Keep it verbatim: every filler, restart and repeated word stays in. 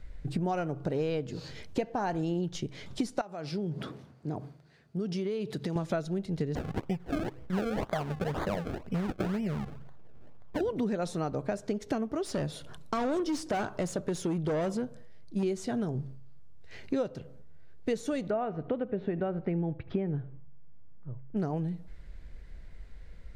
que mora no prédio, que é parente, que estava junto. Não. No direito tem uma frase muito interessante. Não está no processo, não está nenhum. Tudo relacionado ao caso tem que estar no processo. Aonde está essa pessoa idosa e esse anão? E outra, pessoa idosa, toda pessoa idosa tem mão pequena? Não, não, né?